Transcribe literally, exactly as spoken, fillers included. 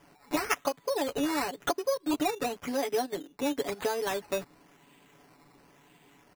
Yeah, got people, yeah, got people, they don't, they don't enjoy life, eh?